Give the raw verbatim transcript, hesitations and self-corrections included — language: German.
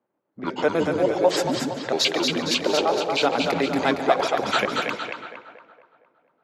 Wir können nur hoffen, dass du uns dieser Angelegenheit Beachtung schenkst.